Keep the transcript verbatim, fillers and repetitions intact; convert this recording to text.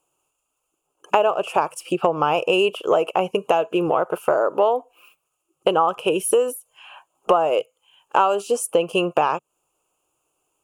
I don't attract people my age. Like, I think that would be more preferable in all cases. But I was just thinking back